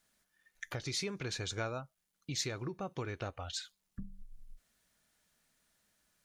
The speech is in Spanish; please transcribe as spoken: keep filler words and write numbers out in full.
casi siempre sesgada y se agrupa por etapas.